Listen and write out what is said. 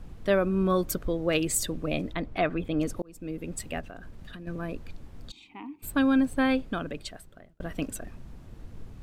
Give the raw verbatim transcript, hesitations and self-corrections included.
there are multiple ways to win, and everything is always moving together. Kind of like chess, I want to say. Not a big chess player, but I think so.